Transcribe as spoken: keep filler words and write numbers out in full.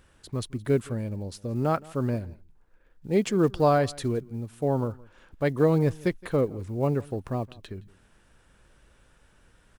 This must be good for animals, though not for men. Nature replies to it in the former by growing a thick coat with wonderful promptitude.